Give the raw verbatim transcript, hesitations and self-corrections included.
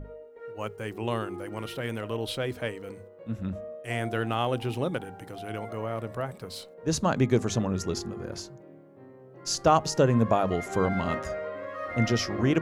what they've learned. They want to stay in their little safe haven, mm-hmm. and their knowledge is limited because they don't go out and practice. This might be good for someone who's listening to this. Stop studying the Bible for a month and just read